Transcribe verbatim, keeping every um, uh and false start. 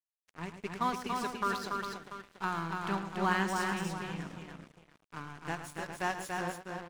Right? Because he's a person, uh, don't blaspheme him. Uh, that's, that's, that's, that's the